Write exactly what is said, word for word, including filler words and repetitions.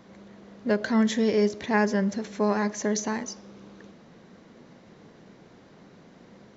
The country is pleasant for exercise.